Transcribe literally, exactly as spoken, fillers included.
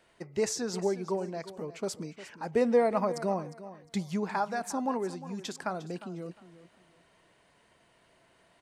This is where you're going next, bro. Trust me. I've been there. I know how it's going. Do you have that someone, or is it you just kind of making your own?